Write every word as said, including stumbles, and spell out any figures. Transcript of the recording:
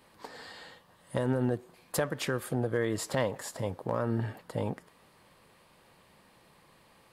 And then the temperature from the various tanks, tank one, tank